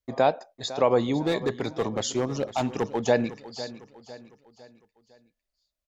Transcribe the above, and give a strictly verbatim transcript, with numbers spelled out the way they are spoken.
hàbitat es troba lliure de pertorbacions antropogèniques.